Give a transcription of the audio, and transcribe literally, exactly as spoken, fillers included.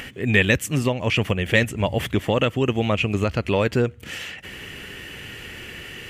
in der letzten Saison auch schon von den Fans immer oft gefordert wurde, wo man schon gesagt hat, Leute,